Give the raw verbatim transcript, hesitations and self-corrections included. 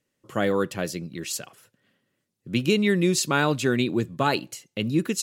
prioritizing yourself. Begin your new smile journey with Byte, and you could